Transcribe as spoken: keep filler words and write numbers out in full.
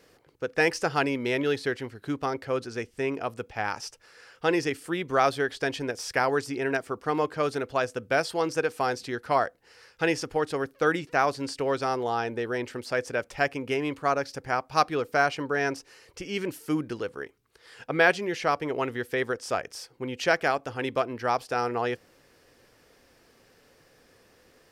But thanks to Honey, manually searching for coupon codes is a thing of the past. Honey is a free browser extension that scours the internet for promo codes and applies the best ones that it finds to your cart. Honey supports over thirty thousand stores online. They range from sites that have tech and gaming products to popular fashion brands to even food delivery. Imagine you're shopping at one of your favorite sites. When you check out, the Honey button drops down and all you